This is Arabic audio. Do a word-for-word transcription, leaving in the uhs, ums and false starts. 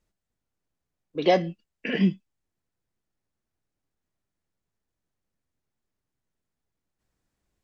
بجد.